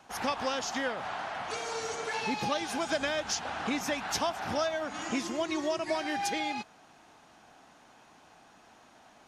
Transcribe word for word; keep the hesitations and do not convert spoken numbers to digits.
Cup last year. He plays with an edge. He's a tough player. He's one you want him on your team.